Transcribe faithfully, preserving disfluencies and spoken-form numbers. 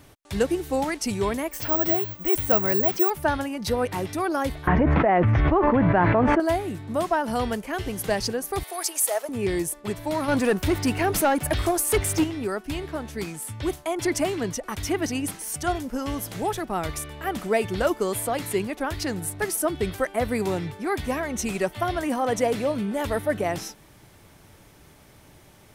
Looking forward to your next holiday? This summer, let your family enjoy outdoor life at its best. Book with Vacances Soleil, mobile home and camping specialist for forty-seven years, with four hundred fifty campsites across sixteen European countries. With entertainment, activities, stunning pools, water parks, and great local sightseeing attractions. There's something for everyone. You're guaranteed a family holiday you'll never forget.